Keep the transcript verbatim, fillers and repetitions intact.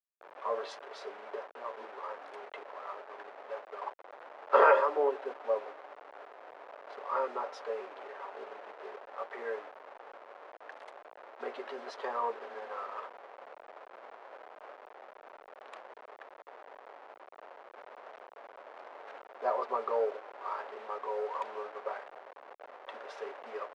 Harvester, so you definitely I'm way too far out of the death bell. I'm only fifth level, so I am not staying here. I'm only going to get up here and make it to this town, and then uh, that was my goal. I did my goal. I'm going to go back to the safety of